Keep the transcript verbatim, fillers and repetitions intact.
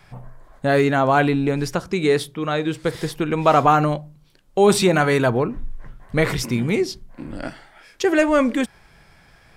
Δηλαδή να βάλει λίγο τις τακτικές του, να δει τους παίχτες του λίγο παραπάνω, όσοι είναι available μέχρι στιγμής. Και βλέπουμε ποιος